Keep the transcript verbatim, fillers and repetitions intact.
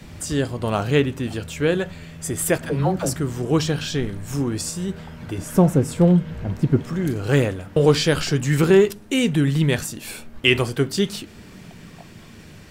Dans la réalité virtuelle, c'est certainement parce que vous recherchez, vous aussi, des sensations un petit peu plus réelles. On recherche du vrai et de l'immersif. Et dans cette optique,